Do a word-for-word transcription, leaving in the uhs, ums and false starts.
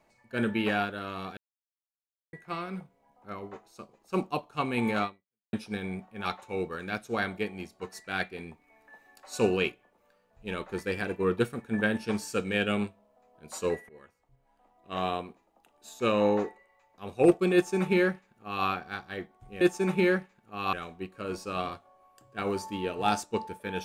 going to be at uh, Con, uh, some, some upcoming uh, convention in, in October, and that's why I'm getting these books back in so late, you know, because they had to go to different conventions, submit them, and so forth. Um, so I'm hoping it's in here. Uh, I, I it's in here, uh, you know, because uh, that was the uh, last book to finish.